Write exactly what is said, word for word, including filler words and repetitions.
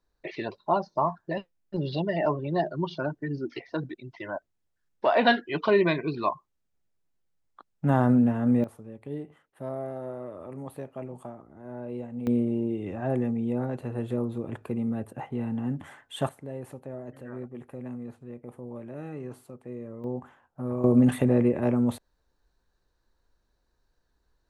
الاحتياجات الخاصة لأن الجماعي أو الغناء المشترك يعزز الإحساس بالانتماء، وأيضا يقلل من العزلة. نعم نعم يا صديقي، فالموسيقى لغة آه، يعني عالمية تتجاوز الكلمات أحيانا. الشخص لا يستطيع التعبير بالكلام يا صديقي، فهو لا يستطيع آه، من خلال آلة موسيقية